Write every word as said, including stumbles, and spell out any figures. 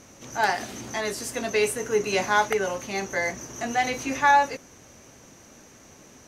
Uh, and it's just going to basically be a happy little camper. And then if you have